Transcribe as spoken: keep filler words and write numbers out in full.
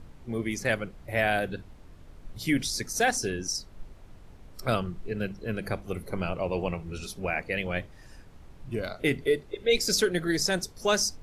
movies haven't had huge successes um, in the in the couple that have come out, although one of them was just whack anyway. Yeah, it, it, it makes a certain degree of sense. Plus,